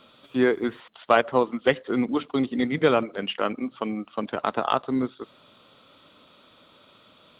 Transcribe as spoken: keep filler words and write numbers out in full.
hier ist zweitausendsechzehn ursprünglich in den Niederlanden entstanden von, von Theater Artemis.